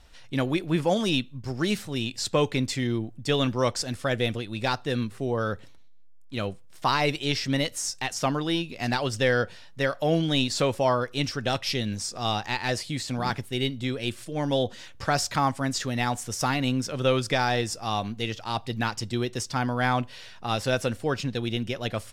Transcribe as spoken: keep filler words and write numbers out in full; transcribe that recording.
you know, we, we've only briefly spoken to Dylan Brooks and Fred VanVleet. We got them for, you know, five-ish minutes at Summer League, and that was their their only, so far, introductions uh, as Houston Rockets. They didn't do a formal press conference to announce the signings of those guys. Um, they just opted not to do it this time around. Uh, so that's unfortunate that we didn't get like a,